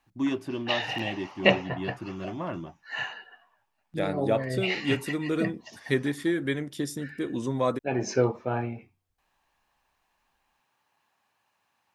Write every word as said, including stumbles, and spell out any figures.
Bu yatırımdan şunu hedefliyorum gibi yatırımların var mı? Yani no yaptığım yatırımların hedefi benim kesinlikle uzun vadeli. That is so funny.